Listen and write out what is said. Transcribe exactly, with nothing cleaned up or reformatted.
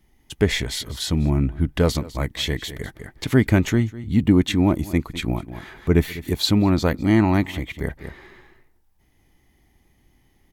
suspicious of someone who doesn't like Shakespeare. It's a free country. You do what you want. You think what you want. But if if someone is like, man, I like Shakespeare,